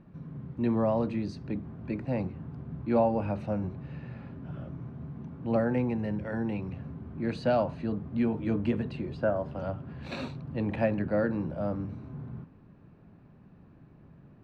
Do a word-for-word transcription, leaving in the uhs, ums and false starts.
Numerology is a big, big thing. You all will have fun um, learning and then earning yourself. You'll you'll you'll give it to yourself uh, in kindergarten. Um,